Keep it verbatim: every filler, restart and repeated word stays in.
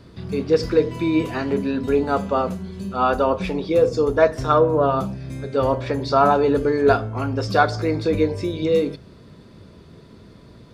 You just click P and it will bring up uh, uh, the option here. So that's how uh, the options are available on the start screen. So you can see here